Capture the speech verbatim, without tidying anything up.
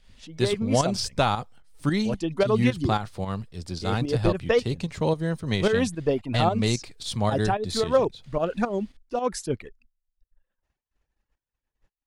She this one-stop free to use platform is designed to help you bacon. take control of your information Where is the bacon, and Hans? make smarter decisions. I tied it decisions. to a rope, brought it home, dogs took it.